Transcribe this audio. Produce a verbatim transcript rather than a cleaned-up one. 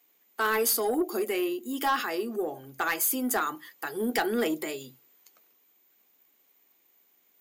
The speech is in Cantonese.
大嫂佢哋依家喺黃大仙站等緊你哋。